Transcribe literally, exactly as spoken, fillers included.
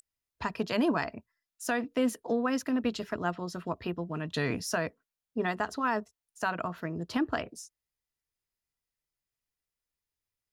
package anyway. So there's always going to be different levels of what people want to do. So, you know, that's why I've started offering the templates.